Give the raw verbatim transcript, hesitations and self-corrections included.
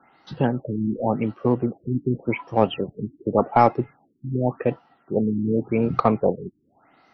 campaign on improving open-source projects instead of helping market-dominating companies.